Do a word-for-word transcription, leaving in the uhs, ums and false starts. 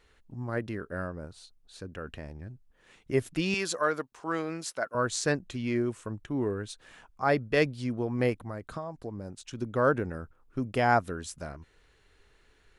"My dear Aramis," said D'Artagnan, "if these are the prunes that are sent to you from Tours, I beg you will make my compliments to the gardener who gathers them."